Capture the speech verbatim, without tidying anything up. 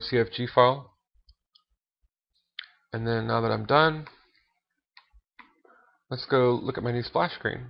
C F G file. And then now that I'm done, let's go look at my new splash screen.